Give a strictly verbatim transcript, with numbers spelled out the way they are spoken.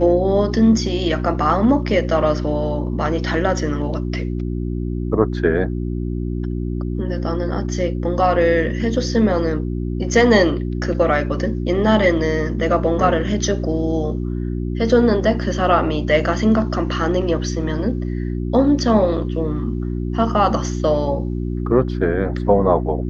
뭐든지 약간 마음먹기에 따라서 많이 달라지는 것 같아. 그렇지. 근데 나는 아직 뭔가를 해줬으면은, 이제는 그걸 알거든? 옛날에는 내가 뭔가를 음, 해주고 해줬는데 그 사람이 내가 생각한 반응이 없으면은 엄청 좀 화가 났어. 그렇지. 서운하고.